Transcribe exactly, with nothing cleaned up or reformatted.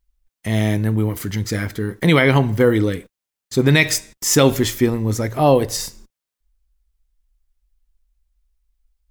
And then we went for drinks after. Anyway, I got home very late. So the next selfish feeling was like, oh, it's